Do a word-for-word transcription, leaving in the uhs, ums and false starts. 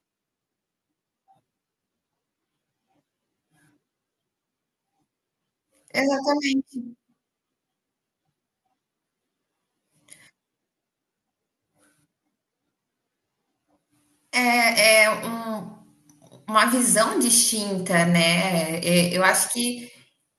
Exatamente. É, é um- uma visão distinta, né? É, eu acho que